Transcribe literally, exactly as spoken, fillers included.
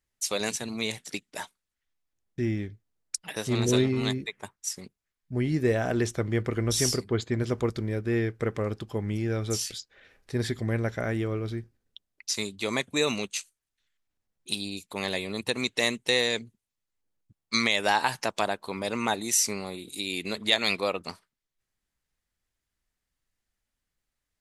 Suelen ser muy estrictas. Sí, Esas y suelen ser muy muy, estrictas, sí. muy ideales también, porque no siempre Sí, pues tienes la oportunidad de preparar tu comida, o sea, sí, pues tienes que comer en la calle o algo así. sí, yo me cuido mucho y con el ayuno intermitente me da hasta para comer malísimo y, y no- ya no engordo.